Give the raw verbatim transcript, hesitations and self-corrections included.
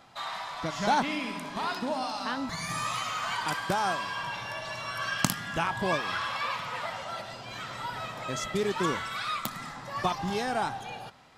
Ganda. Ang Agdal. Dapol. Espiritu. Babiera.